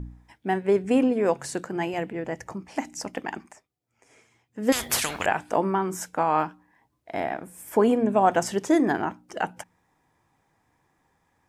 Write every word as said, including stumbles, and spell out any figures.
Men vi vill ju också kunna erbjuda ett komplett sortiment. Vi tror att om man ska eh, få in vardagsrutinen att, att